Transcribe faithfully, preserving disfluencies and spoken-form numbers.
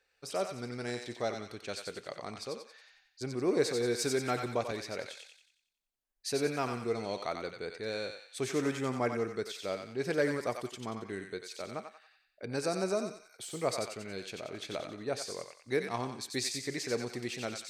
መስራት ምን ምን አይነት ሪኳየርመንቶች ያስፈልጋሉ አንድ ሰው ዝም ብሎ የሰብዕና ግንባታ ሊሰራ ይችላል ሰብዕና ምን እንደሆነ ማወቅ አለበት የሶሺዮሎጂ መማር ሊኖርበት ይችላል የተለያዩ መጽሐፍቶችን ማንበብ ሊኖርበት ይችላልና እነዛ እነዛን እሱን ራሳቸውን ይችላል ይችላሉ ብዬ አስባለሁ ግን አሁን ስፔሲፊካሊ ስለ ሞቲቬሽናል